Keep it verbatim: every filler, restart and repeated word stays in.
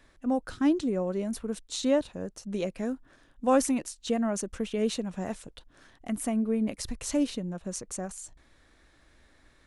A more kindly audience would have cheered her to the echo, voicing its generous appreciation of her effort and sanguine expectation of her success.